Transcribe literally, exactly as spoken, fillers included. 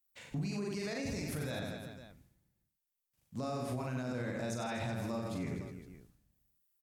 We would give anything for them. Love one another as I have loved you.